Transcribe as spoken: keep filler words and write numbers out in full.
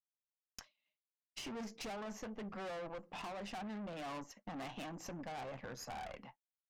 She was jealous of the girl with polish on her nails and a handsome guy at her side.